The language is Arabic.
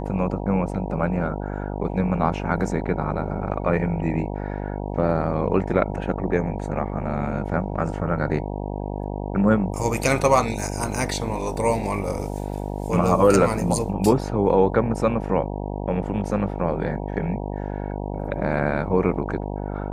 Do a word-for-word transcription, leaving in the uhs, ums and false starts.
إن هو تقييمه مثلا تمانية واتنين من عشرة، حاجة زي كده على اي ام دي بي. فقلت لا ده شكله جامد بصراحة، أنا فاهم عايز أتفرج عليه. المهم هو بيتكلم طبعا عن اكشن ولا دراما ولا ما ولا هو هقول بيتكلم عن لك، ايه بالظبط؟ بص هو هو كان متصنف رعب، هو المفروض متصنف رعب يعني فاهمني، آه هورر وكده.